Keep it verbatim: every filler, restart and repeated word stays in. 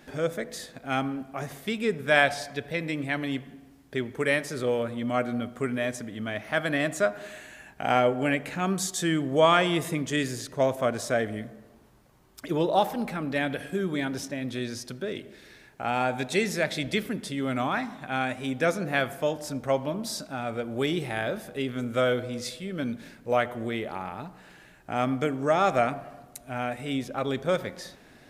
Perfect. Um, I figured that depending how many people put answers, or you mightn't have put an answer, but you may have an answer, uh, when it comes to why you think Jesus is qualified to save you, it will often come down to who we understand Jesus to be. Uh, that Jesus is actually different to you and I. Uh, he doesn't have faults and problems uh, that we have, even though he's human like we are. Um, but rather, uh, he's utterly perfect.